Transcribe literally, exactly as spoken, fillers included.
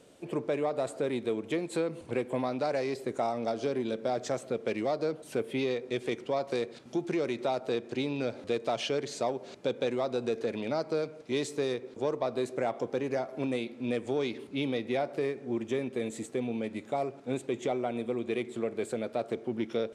Pentru perioada stării de urgență, recomandarea este ca angajările pe această perioadă să fie efectuate cu prioritate prin detașări sau pe perioadă determinată. Este vorba despre acoperirea unei nevoi imediate, urgente în sistemul medical, în special la nivelul direcțiilor de sănătate publică